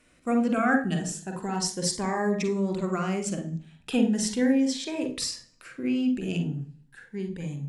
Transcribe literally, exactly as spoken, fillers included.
From the darkness across the star-jeweled horizon came mysterious shapes, creeping, creeping.